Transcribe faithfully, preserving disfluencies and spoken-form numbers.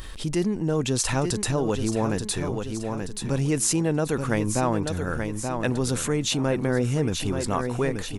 He didn't know just how to tell what he wanted to, but he had seen another crane bowing to her, and was afraid she might marry him if he was not quick.